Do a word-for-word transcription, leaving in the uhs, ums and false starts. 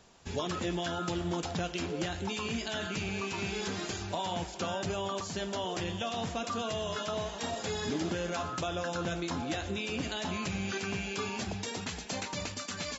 وان امام المتقین یعنی علی، آفتاب آسمان لافتا، نور رب العالمین یعنی علی.